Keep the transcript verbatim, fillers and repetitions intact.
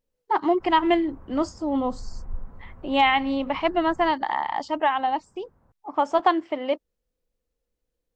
لا، ممكن اعمل نص ونص. يعني بحب مثلا اشبر على نفسي، وخاصة في اللبس.